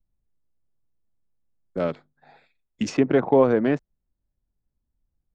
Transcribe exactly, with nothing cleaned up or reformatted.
Claro. ¿Y siempre juegos de mesa?